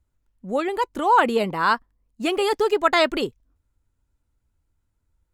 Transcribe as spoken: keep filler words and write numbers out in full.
ஒழுங்கா த்ரோ அடியேன்டா, எங்கேயோ தூக்கி போட்டா எப்படி?